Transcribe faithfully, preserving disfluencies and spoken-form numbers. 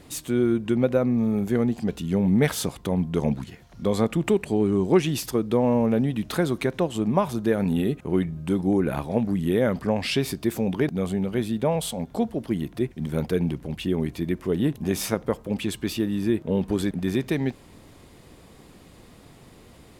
De Madame Véronique Matillon, maire sortante de Rambouillet. Dans un tout autre registre, dans la nuit du treize au quatorze mars dernier, rue de Gaulle à Rambouillet, un plancher s'est effondré dans une résidence en copropriété. Une vingtaine de pompiers ont été déployés. Des sapeurs-pompiers spécialisés ont posé des étais